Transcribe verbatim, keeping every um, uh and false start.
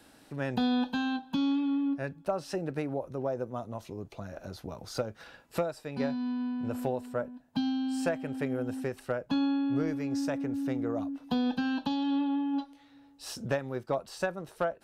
I mean, it does seem to be what the way that Martin Knopfler would play it as well. So first finger in the fourth fret, second finger in the fifth fret, moving second finger up. Then we've got seventh fret,